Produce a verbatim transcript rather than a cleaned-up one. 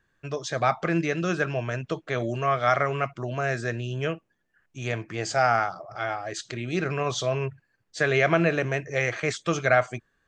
se va aprendiendo desde el momento que uno agarra una pluma desde niño y empieza a, a escribir, ¿no? Son, se le llaman elemen- eh, gestos gráficos.